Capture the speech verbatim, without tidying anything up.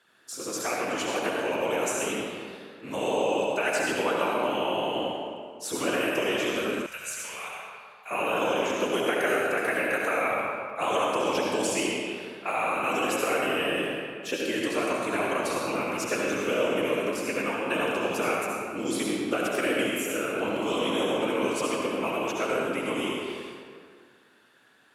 Sa s chátom prišlo hľadať kola, bol jasný. No, tak si ti povedal, no, suverene to riešil ten Silva. Ale hovorím, že to bude taká, taká nejaká tá aura toho, že kto si. A na druhej strane všetky tieto základky na obrance sa tu nám pískali, že veľmi veľmi toxické meno. Nemám to moc rád. Musím dať kredit môjmu veľmi nehovornému rodcovi, tomu malému Škaderu Dinovi.